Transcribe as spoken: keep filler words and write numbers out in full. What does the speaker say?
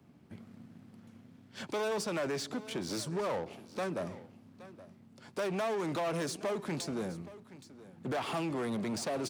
But they also know their scriptures as well, don't they? They know when God has spoken to them about hungering and being satisfied.